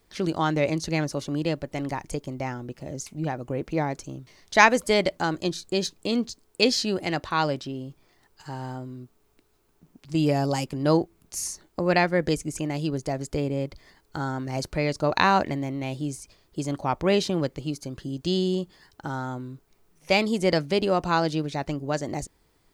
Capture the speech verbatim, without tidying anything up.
actually on their Instagram and social media, but then got taken down because you have a great P R team. Travis did um, in, in, issue an apology um, via like notes or whatever, basically saying that he was devastated. Um, his prayers go out, and then that he's he's in cooperation with the Houston P D. Um, then he did a video apology, which I think wasn't necessary.